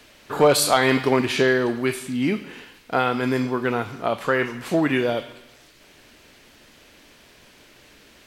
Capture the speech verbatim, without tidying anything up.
requests I am going to share with you, um, and then we're going to uh, pray. But before we do that,